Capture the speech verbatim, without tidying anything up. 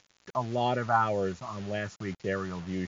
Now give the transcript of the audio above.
a lot of hours on last week's aerial view